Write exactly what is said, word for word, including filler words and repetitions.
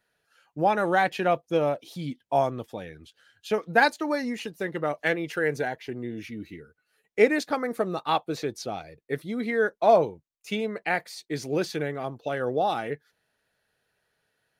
want to ratchet up the heat on the Flames. So that's the way you should think about any transaction news you hear. It is coming from the opposite side. If you hear, oh, Team X is listening on player Y,